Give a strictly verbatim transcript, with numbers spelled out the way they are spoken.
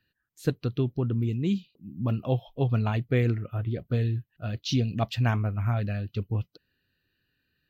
សិទ្ធិទទួលព័ត៌មាននេះមិនអូសអូសបន្លាយពេលរយៈពេលជាងដប់ឆ្នាំមកហើយដែលចំពោះ